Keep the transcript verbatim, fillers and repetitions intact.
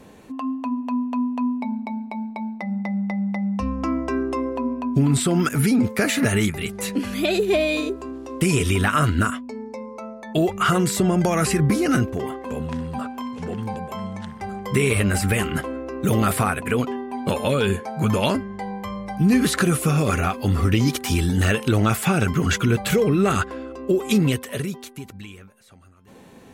Hon som vinkar så där ivrigt. Hej, hej. Det är lilla Anna. Och han som man bara ser benen på. Bom, bom, bom. Det är hennes vän, långa farbror. Oj, god dag. Nu ska du få höra om hur det gick till när långa farbrorn skulle trolla och inget riktigt blev som han hade.